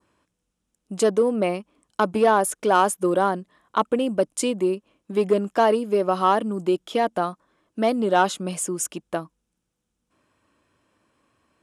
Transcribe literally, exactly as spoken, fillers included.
ਜਦੋਂ ਮੈਂ ਅਭਿਆਸ ਕਲਾਸ ਦੌਰਾਨ ਆਪਣੇ ਬੱਚੇ ਦੇ ਵਿਘਨਕਾਰੀ ਵਿਵਹਾਰ ਨੂੰ ਦੇਖਿਆ ਤਾਂ ਮੈਂ ਨਿਰਾਸ਼ ਮਹਿਸੂਸ ਕੀਤਾ।